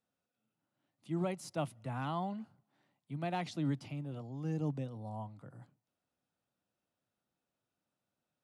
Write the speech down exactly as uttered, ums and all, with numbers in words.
If you write stuff down, you might actually retain it a little bit longer.